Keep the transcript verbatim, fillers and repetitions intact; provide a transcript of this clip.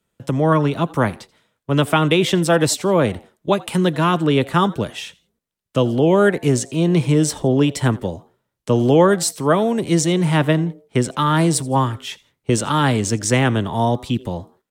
the morally upright. When the foundations are destroyed, what can the godly accomplish? The Lord is in his holy temple. The Lord's throne is in heaven. His eyes watch. His eyes examine all people.